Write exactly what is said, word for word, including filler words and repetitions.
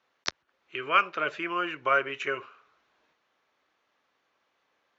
иван трофимович бабичев